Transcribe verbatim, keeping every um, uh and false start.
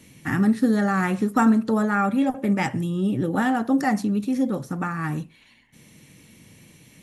อ่ะมันคืออะไรคือความเป็นตัวเราที่เราเป็นแบบนี้หรือว่าเราต้องการชีวิตที่สะดวกสบาย